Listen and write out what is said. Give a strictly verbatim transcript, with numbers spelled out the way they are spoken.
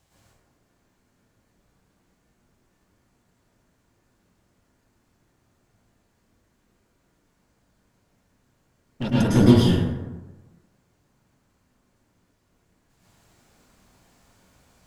Ya, tabii ki.